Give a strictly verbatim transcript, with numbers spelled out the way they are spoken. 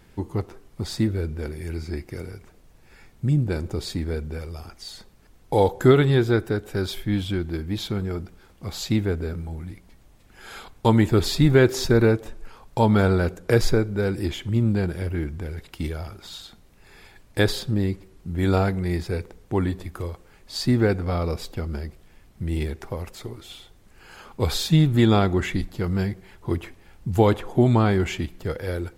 A szíveddel érzékeled. Mindent a szíveddel látsz. A környezetedhez fűződő viszonyod a szíveden múlik. Amit a szíved szeret, amellett eszeddel és minden erőddel kiállsz. Eszmék, világnézet, politika, szíved választja meg, miért harcolsz. A szív világosítja meg, hogy vagy homályosítja el,